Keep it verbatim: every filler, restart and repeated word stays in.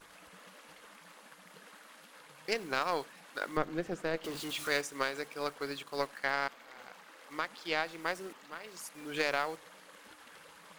Penal, necessário que a gente conhece mais aquela coisa de colocar maquiagem mais, mais no geral